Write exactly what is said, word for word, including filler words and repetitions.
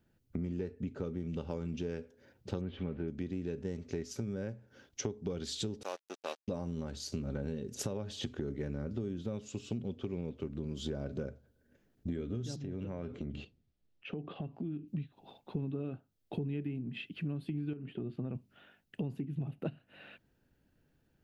Millet bir kavim daha önce tanışmadığı biriyle denkleşsin ve çok barışçıl, tatlı tatlı anlaşsınlar. Hani savaş çıkıyor genelde. O yüzden susun, oturun oturduğunuz yerde diyordu ya Stephen Hawking. Çok haklı bir konuda konuya değinmiş. iki bin on sekizde ölmüştü o da sanırım. on sekiz Mart'ta.